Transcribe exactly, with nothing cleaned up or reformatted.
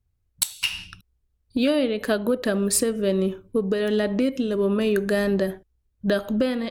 Yoweri Kaguta Museveni obedo ladit lobo me Uganda dok bene